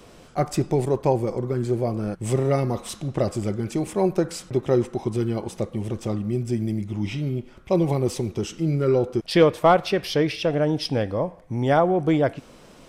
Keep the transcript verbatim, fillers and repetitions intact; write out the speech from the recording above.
Akcje powrotowe organizowane w ramach współpracy z agencją Frontex. Do krajów pochodzenia ostatnio wracali między innymi Gruzini. Planowane są też inne loty. Czy otwarcie przejścia granicznego miałoby jakiś